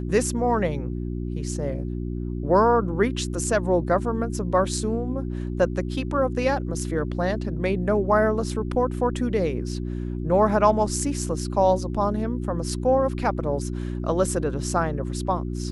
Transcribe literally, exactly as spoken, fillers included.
"This morning," he said, "word reached the several governments of Barsoom that the keeper of the atmosphere plant had made no wireless report for two days, nor had almost ceaseless calls upon him from a score of capitals elicited a sign of response.